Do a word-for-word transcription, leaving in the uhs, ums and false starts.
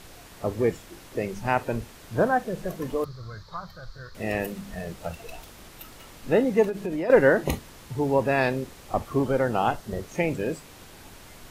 of which things happen. Then I can simply go to the word processor and, and touch it out. Then you give it to the editor, who will then approve it or not, make changes.